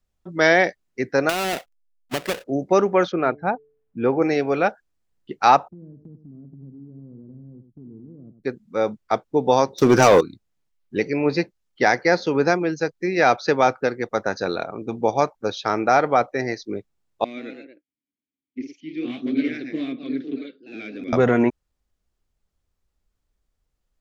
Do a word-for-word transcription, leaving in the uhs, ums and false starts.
मैं इतना मतलब ऊपर ऊपर सुना था। लोगों ने ये बोला कि आप आपके- आपको बहुत सुविधा होगी, लेकिन मुझे क्या क्या सुविधा मिल सकती है ये आपसे बात करके पता चला। तो बहुत शानदार बातें हैं इसमें। और इसकी जो दुनिया है, देखो आप अगर सुबह लाजवाब रनिंग